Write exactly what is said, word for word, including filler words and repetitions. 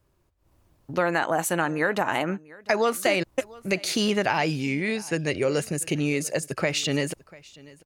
learn that lesson on your dime. I will say the key that I use and that your listeners can use as the question is,